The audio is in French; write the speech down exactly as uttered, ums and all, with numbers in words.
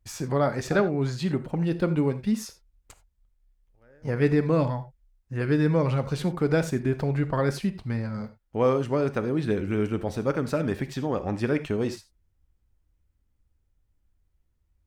C'est, voilà. Et c'est là où on se dit, le premier tome de One Piece, il y avait des morts. Hein. Il y avait des morts. J'ai l'impression qu'Oda s'est détendu par la suite, mais... Euh... Ouais, ouais, je, ouais t'avais, oui, je, je, je le pensais pas comme ça, mais effectivement, on dirait que... Oui,